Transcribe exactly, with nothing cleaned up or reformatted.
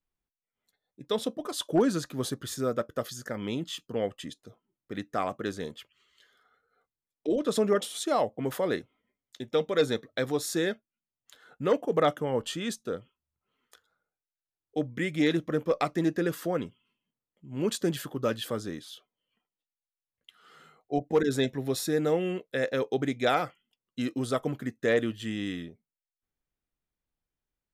Então são poucas coisas que você precisa adaptar fisicamente para um autista, para ele estar lá presente. Outras são de ordem social, como eu falei. Então, por exemplo, é você não cobrar que um autista obrigue ele, por exemplo, a atender telefone. Muitos têm dificuldade de fazer isso. Ou, por exemplo, você não é, é, obrigar e usar como critério de